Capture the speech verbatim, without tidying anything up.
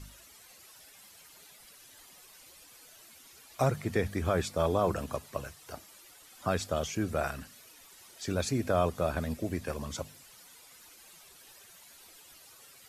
Arkkitehti haistaa laudankappaletta. Haistaa syvään, sillä siitä alkaa hänen kuvitelmansa.